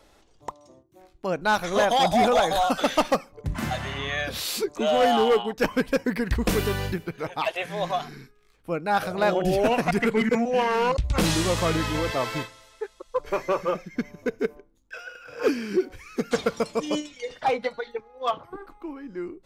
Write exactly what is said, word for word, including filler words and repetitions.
เปิดหน้าครั้งแรกวันที่เท่าไหร่อันนี้กูไม่รู้อ่ะกูจะไม่ได้กันกูจะหยุดอันนี้พวกเปิดหน้าครั้งแรกวันที่ไม่รู้อ่ะไม่รู้ว่าข้อนี้กูว่าตอบผิดใครจะไปรู้อ่ะกูไม่รู้